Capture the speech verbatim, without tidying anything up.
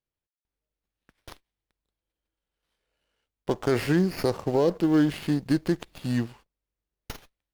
покажи захватывающий детектив